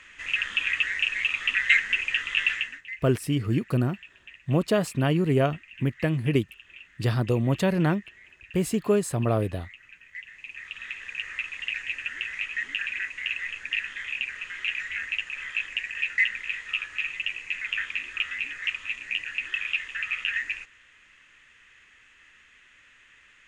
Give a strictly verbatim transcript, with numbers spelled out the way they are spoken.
Palsy ᱦᱩᱭᱩᱜ ᱠᱟᱱᱟ ᱢᱚᱪᱟ ᱥᱱᱟᱭᱩ ᱨᱮᱭᱟᱜ ᱢᱤᱫᱴᱟᱝ ᱦᱤᱲᱤᱡ ᱡᱟᱦᱟᱸ ᱫᱚ ᱢᱚᱪᱟ ᱨᱮᱱᱟᱜ ᱯᱮᱥᱤᱠᱚᱭ ᱥᱟᱢᱲᱟᱣ ᱮᱫᱟ ᱾